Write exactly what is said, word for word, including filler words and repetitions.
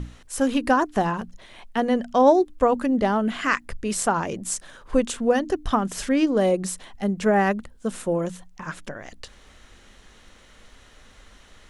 So he got that, and an old broken-down hack besides, which went upon three legs and dragged the fourth after it.